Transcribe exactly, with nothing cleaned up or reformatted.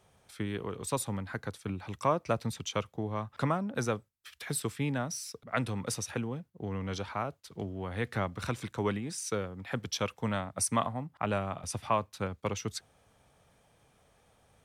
في قصصهم انحكت في الحلقات، لا تنسوا تشاركوها. كمان إذا بتحسوا في ناس عندهم قصص حلوة ونجاحات وهيك بخلف الكواليس، بنحب تشاركونا أسمائهم على صفحات باراشوت.